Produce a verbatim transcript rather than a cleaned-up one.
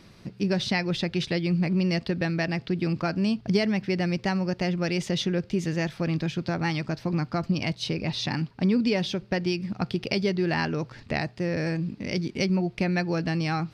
igazságosak is legyünk, meg minél több embernek tudjunk adni. A gyermekvédelmi támogatásban részesülők tízezer forintos utalványokat fognak kapni egységesen. A nyugdíjasok pedig, akik egyedülállók, tehát egy, egymaguk kell megoldani a